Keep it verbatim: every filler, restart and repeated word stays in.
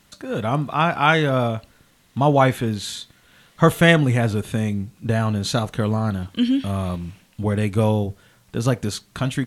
It's good. I'm. I. I. Uh, my wife is. Her family has a thing down in South Carolina, mm-hmm. um, where they go. There's like this country